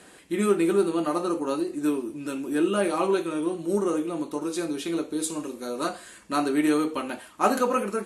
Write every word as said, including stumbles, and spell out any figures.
இனி ஒரு நிகழ்வு இந்த மாதிரி நடந்துடக்கூடாது. இது இந்த எல்லா ஆழ்வுலை கிணறுகளும் மூடுற வரைக்கும் நம்ம தொடர்ச்சியா அந்த விஷயங்களை பேசணுன்றதுக்காக தான் நான் அந்த வீடியோவே பண்ணேன். அதுக்கப்புறம் கிட்டத்தட்ட